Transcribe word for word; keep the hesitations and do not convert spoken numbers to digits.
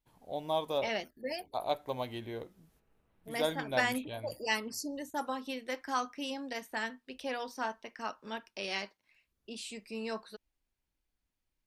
Onlar da Evet ve a- aklıma geliyor. Güzel mesela günlermiş bence yani. yani şimdi sabah yedide kalkayım desen bir kere o saatte kalkmak eğer iş yükün yoksa